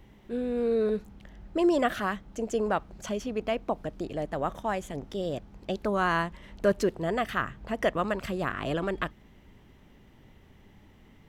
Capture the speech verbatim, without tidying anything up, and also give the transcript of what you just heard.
อืมไม่มีนะคะจริงๆแบบใช้ชีวิตได้ปกติเลยแต่ว่าคอยสังเกตไอ้ตัวตัวจุดนั้นน่ะค่ะถ้าเกิดว่ามันขยายแล้วมันอัก